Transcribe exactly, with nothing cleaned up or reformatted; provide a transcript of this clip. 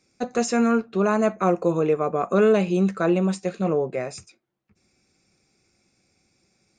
Tootjate sõnul tuleneb alkoholivaba õlle hind kallimast tehnoloogiast.